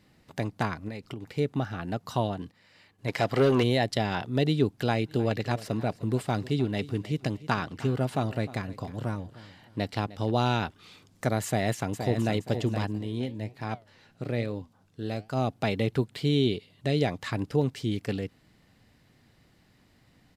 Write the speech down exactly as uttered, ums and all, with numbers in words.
ต่างๆในกรุงเทพมหานครนะครับเรื่องนี้อาจจะไม่ได้อยู่ไกลตัวนะครับสำหรับคุณผู้ฟังที่อยู่ในพื้นที่ต่างๆที่รับฟังรายการของเรานะครับเพราะว่ากระแสสังคมในปัจจุบันนี้นะครับเร็วแล้วก็ไปได้ทุกที่ได้อย่างทันท่วงทีกันเลย